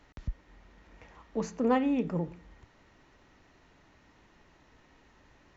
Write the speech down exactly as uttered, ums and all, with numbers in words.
установи игру